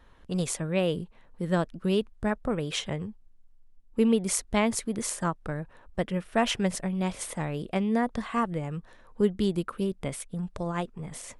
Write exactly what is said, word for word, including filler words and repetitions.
in His array without great preparation. We may dispense with the supper, but refreshments are necessary, and not to have them would be the greatest impoliteness.